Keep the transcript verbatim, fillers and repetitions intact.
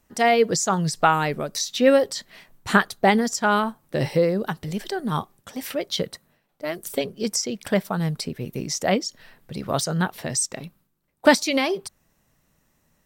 day were songs by Rod Stewart, Pat Benatar, The Who, and believe it or not, Cliff Richard. Don't think you'd see Cliff on M T V these days, but he was on that first day. Question eight.